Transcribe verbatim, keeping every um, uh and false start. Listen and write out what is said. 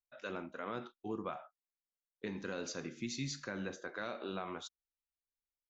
de l'entramat urbà. Entre els edificis cal destacar la masia.